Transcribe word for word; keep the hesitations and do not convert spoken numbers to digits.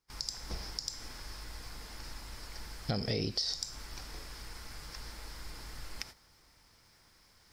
enam eight.